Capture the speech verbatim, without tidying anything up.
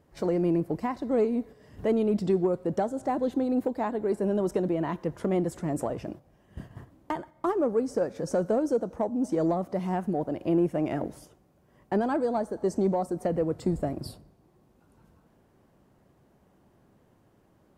actually a meaningful category. Then you need to do work that does establish meaningful categories, and then there was going to be an act of tremendous translation. And I'm a researcher, so those are the problems you love to have more than anything else. And then I realized that this new boss had said there were two things.